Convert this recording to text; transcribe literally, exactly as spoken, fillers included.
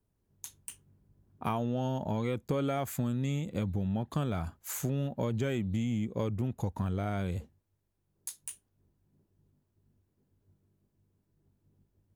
Àwọn ọ̀rẹ́ Tọ́lá fún ní ẹ̀bùn mọ́kànlá fún ọjọ́ ìbí ọdún kọkànlá rẹ̀.